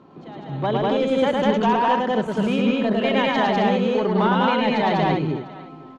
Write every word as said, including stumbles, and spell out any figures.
बल्कि सर झुकाकर तस्लीम कर लेना चाहिए और मान लेना चाहिए।